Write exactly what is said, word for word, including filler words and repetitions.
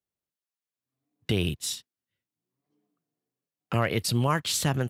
dates. All right, it's March seventh